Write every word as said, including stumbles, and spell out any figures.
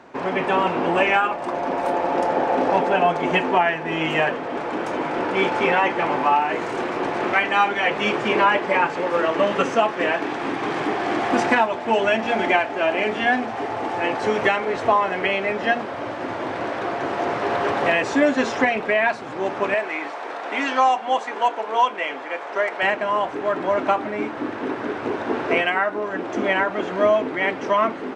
Bring it down to the layout. Hopefully I don't get hit by the uh, D T and I coming by. Right now we got a D T and I castle. We're going to load this up in. This is kind of a cool engine. We got an engine and two dummies following the main engine. And as soon as this train passes, we'll put in these. These are all mostly local road names. You got Detroit Mackinac, Ford Motor Company, Ann Arbor and two Ann Arbors Road, Grand Trunk.